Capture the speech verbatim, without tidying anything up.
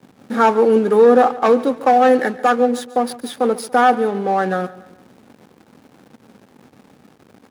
Hawwe ûnder oare autokaaien en tagongspasters fan it stadion meinaam.